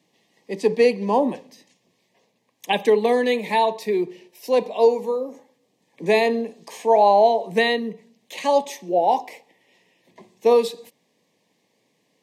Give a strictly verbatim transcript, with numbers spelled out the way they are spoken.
It's a big moment. After learning how to flip over, then crawl, then couch walk, those